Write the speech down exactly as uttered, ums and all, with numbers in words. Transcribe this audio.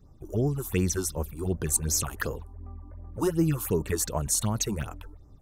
all the phases of your business cycle. Whether you're focused on starting up,